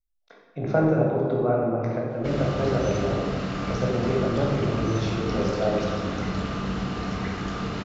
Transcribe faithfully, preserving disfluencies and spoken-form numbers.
Infanta de Portugal amb el tractament de reina reial, esdevingué la màxima donació teatral estrangera.